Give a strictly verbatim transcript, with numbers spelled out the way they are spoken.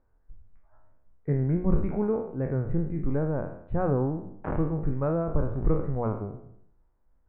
En el mismo artículo, la canción titulada "Shadow" fue confirmada para su próximo álbum.